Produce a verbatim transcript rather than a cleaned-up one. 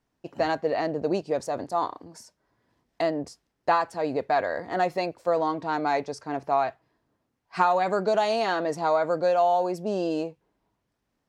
then at the end of the week, you have seven songs. And that's how you get better. And I think for a long time, I just kind of thought, however good I am is however good I'll always be.